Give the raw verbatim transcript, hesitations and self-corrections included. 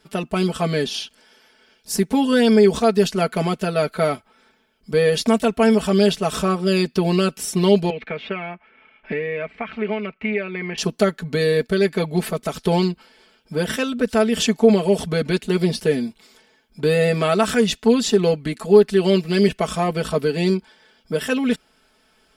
את אלפיים וחמש. סיפור מיוחד יש להקמת הלהקה. בשנת אלפיים וחמש, לאחר תאונת סנובורד קשה, הפך לירון עטיה למשותק בפלג הגוף התחתון, והחל בתהליך שיקום ארוך בבית לוינשטיין. במהלך האשפוז שלו ביקרו את לירון בני משפחה וחברים, והחלו